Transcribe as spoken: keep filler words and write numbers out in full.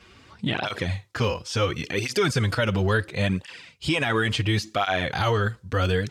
Yeah. Okay, cool. So he's doing some incredible work. And he and I were introduced by our brother